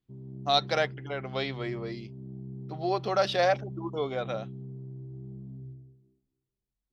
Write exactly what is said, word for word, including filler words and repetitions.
हाँ correct correct, वही वही वही। तो वो थोड़ा शहर से दूर हो गया था।